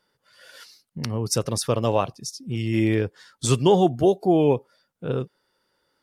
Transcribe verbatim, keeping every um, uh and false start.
ця трансферна вартість. І з одного боку